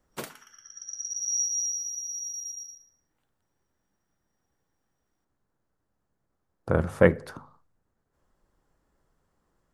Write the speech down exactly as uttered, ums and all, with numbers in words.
Perfecto.